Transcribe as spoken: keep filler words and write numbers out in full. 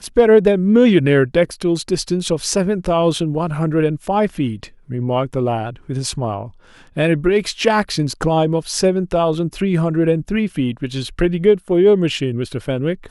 It's better than millionaire Dextel's distance of seven thousand one hundred five feet, remarked the lad with a smile. And it breaks Jackson's climb of seven thousand three hundred three feet, which is pretty good for your machine, Mister Fenwick.